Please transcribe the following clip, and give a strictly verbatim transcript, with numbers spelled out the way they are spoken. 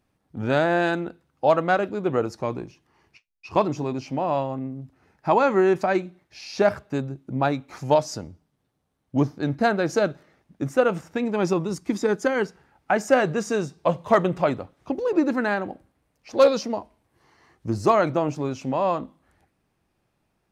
then automatically the bread is Kaddish. However, if I shechted my kvasim with intent, I said, instead of thinking to myself, this is kivsei atzeres, I said, this is a carbon taida, completely different animal. Shloi l'shema. V'zarek dam shloi l'shema.